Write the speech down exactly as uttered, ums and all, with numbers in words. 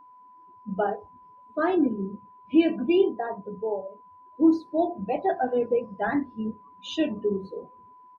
But finally he agreed that the boy, who spoke better Arabic than he, should do so.